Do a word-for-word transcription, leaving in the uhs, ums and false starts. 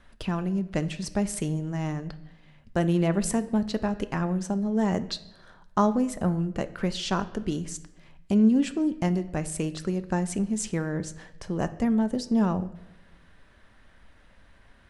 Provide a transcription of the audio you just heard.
counting adventures by sea and land. Lenny never said much about the hours on the ledge, always owned that Chris shot the beast, and usually ended by sagely advising his hearers to let their mothers know